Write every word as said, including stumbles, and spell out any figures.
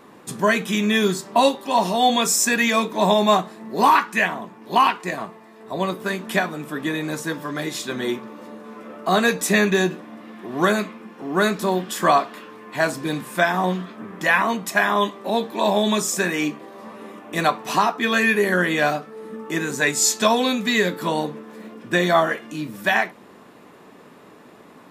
Breaking news, Oklahoma City, Oklahoma, lockdown, lockdown. I want to thank Kevin for getting this information to me. Unattended rent, rental truck has been found downtown Oklahoma City in a populated area. It is a stolen vehicle. They are evac-